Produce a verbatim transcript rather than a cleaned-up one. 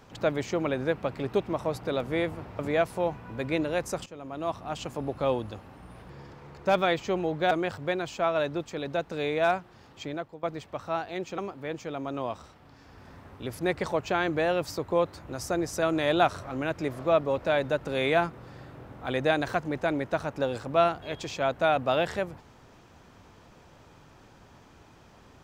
כתב אישום על ידי פרקליטות מחוז תל אביב ויפו בגין רצח של המנוח אשרף אבו קאוד. כתב האישום הוגש סמך בין השאר על עדות של עדת ראייה שהינה קרובת משפחה הן של והן של המנוח. לפני כחודשיים בערב סוכות נשא ניסיון נאלח על מנת לפגוע באותה עדת ראייה על ידי הנחת מטען מתחת לרכבה עת ששהתה ברכב.